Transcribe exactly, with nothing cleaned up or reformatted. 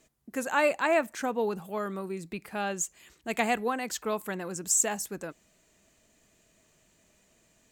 because I, I have trouble with horror movies because, like, I had one ex-girlfriend that was obsessed with them.